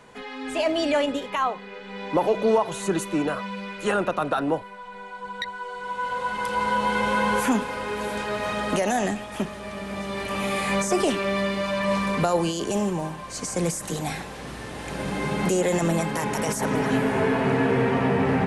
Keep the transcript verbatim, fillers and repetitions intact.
Si Emilio, hindi ikaw. Makukuha ko si Celestina. Yan ang tatandaan mo. Hmm. Ganon, ah. Sige. Bawiin mo si Celestina. Di rin naman yan tatagal sa buhay.